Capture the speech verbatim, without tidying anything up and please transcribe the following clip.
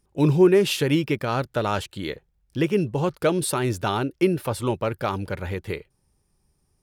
انہوں نے شریک کار تلاش کیے، لیکن بہت کم سائنسدان ان فصلوں پر کام کر رہے تھے۔